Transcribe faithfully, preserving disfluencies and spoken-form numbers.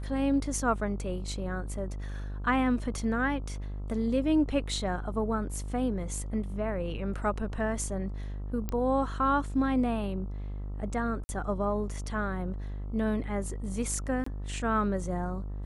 claim to sovereignty," she answered. "I am for tonight the living picture of a once famous and very improper person who bore half my name, a dancer of old time, known as Ziska Scharmützel,